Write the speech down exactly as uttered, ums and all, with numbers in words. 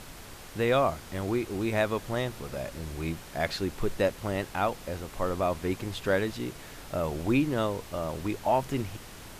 They are, and we, we have a plan for that, and we've actually put that plan out as a part of our vacant strategy. Uh, we know uh, we often